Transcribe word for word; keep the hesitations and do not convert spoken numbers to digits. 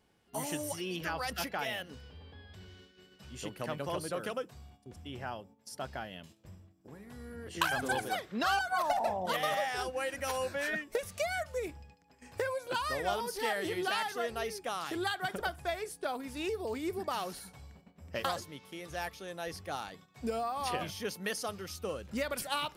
You should oh, see how stuck again. I am. You should don't come me, closer. Don't kill me, don't kill me. To see how stuck I am. Where is the No! Yeah, way to go, Obi. He scared me. He was lying. Don't let him scare you. He's actually a nice guy. He lied right to my face, though. He's evil. Evil mouse. Hey, trust me, Kian's actually a nice guy. No. He's just misunderstood. Yeah, but it's op